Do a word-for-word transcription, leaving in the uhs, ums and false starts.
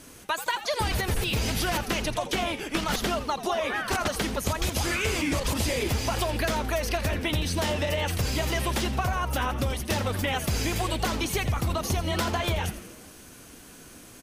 Поставьте нойз эм си, диджей отметит окей и нажмет на плей к радости позвонившей и ее друзей. Потом карабкаясь, как альпинист на Эверест, я влезу в хит-парад на одно из первых мест и буду там висеть, покуда всем не надоест.